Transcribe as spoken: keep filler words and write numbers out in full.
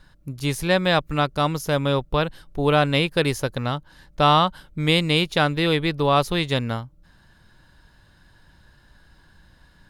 जिसलै में अपना कम्म समें उप्पर पूरा नेईं करी सकनां तां में नेईं चांह्दे होई बी दुआस होई जन्नां।